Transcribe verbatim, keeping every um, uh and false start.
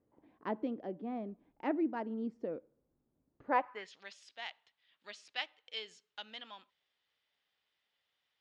I think, again, everybody needs to practice respect. Respect is a minimum.